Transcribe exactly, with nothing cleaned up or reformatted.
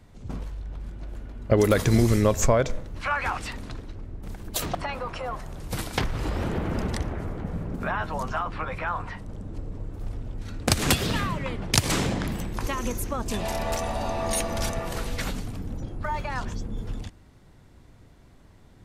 I would like to move and not fight. Frag out. Tango killed. That one's out for the count. Firing. Target spotted. Frag out.